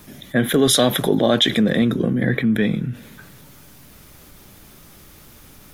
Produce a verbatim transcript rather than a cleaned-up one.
and philosophical logic in the Anglo-American vein.